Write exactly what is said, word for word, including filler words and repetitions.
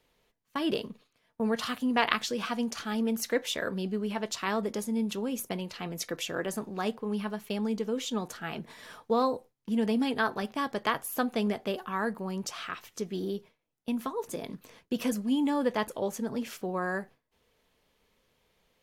fighting. When we're talking about actually having time in scripture, maybe we have a child that doesn't enjoy spending time in scripture or doesn't like when we have a family devotional time. Well, you know, they might not like that, but that's something that they are going to have to be involved in, because we know that that's ultimately for